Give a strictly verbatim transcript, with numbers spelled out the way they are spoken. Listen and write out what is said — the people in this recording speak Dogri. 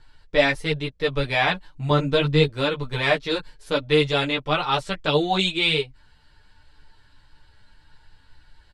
पैसे दित्ते बगैर मंदर दे गर्भगृह च सद्दे जाने पर अस टऊ होई गे।